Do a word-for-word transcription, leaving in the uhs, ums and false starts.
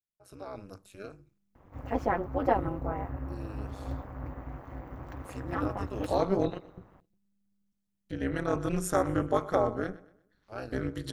hayatını anlatıyor. 다시 안 보자는 거야. Ee, filmin adı da o. Abi onun filmin adını sen bir bak abi. Aynen. Benim bir